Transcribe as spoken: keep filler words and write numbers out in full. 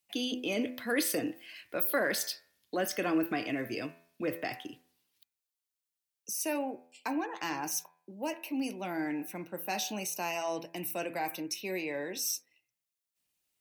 Becky in person. But first, let's get on with my interview with Becky. So I want to ask, what can we learn from professionally styled and photographed interiors